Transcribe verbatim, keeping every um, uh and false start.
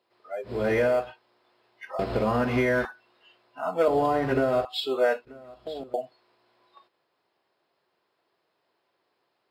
right way up, drop it on here. I'm going to line it up so that uh, hole